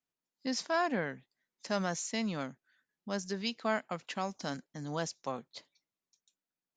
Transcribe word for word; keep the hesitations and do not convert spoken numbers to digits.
His father, Thomas Senior was the Vicar of Charlton and Westport.